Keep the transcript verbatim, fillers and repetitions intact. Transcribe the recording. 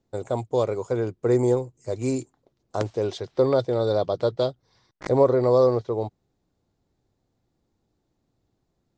el campo a recoger el premio y aquí, ante el sector nacional de la patata, hemos renovado nuestro compromiso